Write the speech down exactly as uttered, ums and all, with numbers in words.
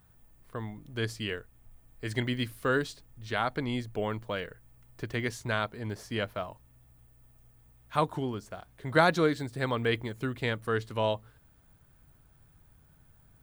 from this year is going to be the first Japanese-born player to take a snap in the C F L. How cool is that? Congratulations to him on making it through camp, first of all.